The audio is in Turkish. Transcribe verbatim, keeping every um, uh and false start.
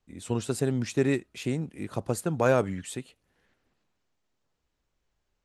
sonuçta senin müşteri şeyin e, kapasiten bayağı bir yüksek.